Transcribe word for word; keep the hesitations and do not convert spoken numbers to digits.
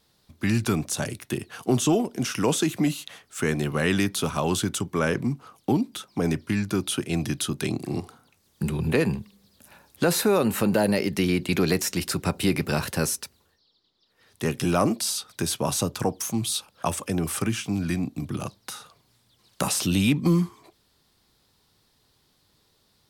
Bildern zeigte. Und so entschloss ich mich, für eine Weile zu Hause zu bleiben und meine Bilder zu Ende zu denken. Nun denn, lass hören von deiner Idee, die du letztlich zu Papier gebracht hast. Der Glanz des Wassertropfens auf einem frischen Lindenblatt. Das Leben